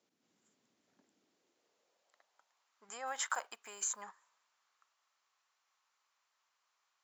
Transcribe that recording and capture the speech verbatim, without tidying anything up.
девочка и песню